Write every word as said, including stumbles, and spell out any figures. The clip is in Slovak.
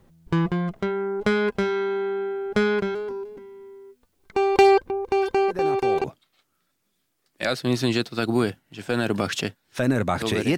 Ja si myslím, že to tak bude, že Fenerbahče. Fenerbahče. Je,